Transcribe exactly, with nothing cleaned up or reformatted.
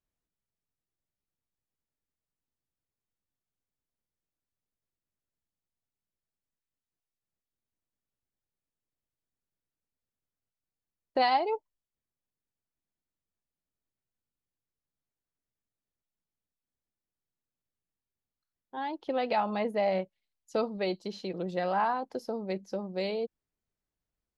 Sério? Ai, que legal, mas é sorvete estilo gelato, sorvete, sorvete.